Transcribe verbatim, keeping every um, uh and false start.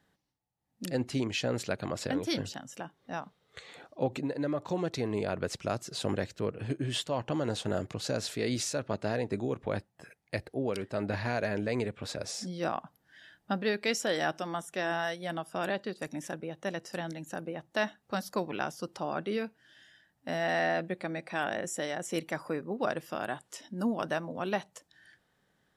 En teamkänsla kan man säga. En teamkänsla, ja. Och n- när man kommer till en ny arbetsplats som rektor, hur, hur startar man en sån här process? För jag gissar på att det här inte går på ett, ett år, utan det här är en längre process. Ja, man brukar ju säga att om man ska genomföra ett utvecklingsarbete eller ett förändringsarbete på en skola så tar det ju, eh, brukar man säga, cirka sju år för att nå det målet.